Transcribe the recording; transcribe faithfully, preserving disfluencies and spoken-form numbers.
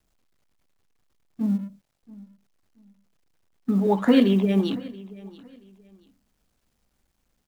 嗯嗯，我可以理解你。